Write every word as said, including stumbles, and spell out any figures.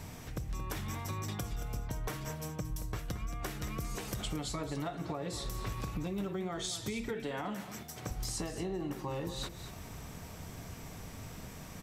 Just going to slide the nut in place. I'm then going to bring our speaker down, set it in place.